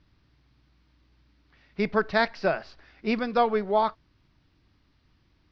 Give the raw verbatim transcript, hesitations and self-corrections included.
He protects us. Even though we walk